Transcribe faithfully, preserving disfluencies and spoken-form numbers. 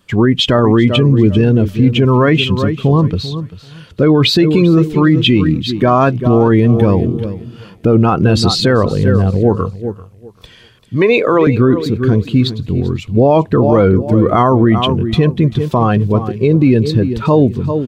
reached our region within a few generations of Columbus. They were seeking the three G's, God, glory, and gold, though not necessarily in that order. Many early groups of conquistadors walked or rode through our region attempting to find what the Indians had told them